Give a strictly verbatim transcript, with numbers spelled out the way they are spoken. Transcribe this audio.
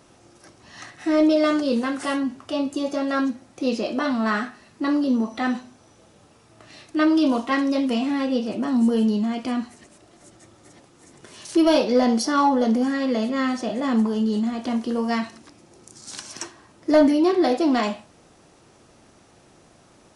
hai mươi lăm nghìn năm trăm kem chia cho năm thì sẽ bằng là năm nghìn một trăm. năm nghìn một trăm nhân với hai thì sẽ bằng mười nghìn hai trăm. Như vậy lần sau, lần thứ hai lấy ra sẽ là mười nghìn hai trăm ki lô gam. Lần thứ nhất lấy chừng này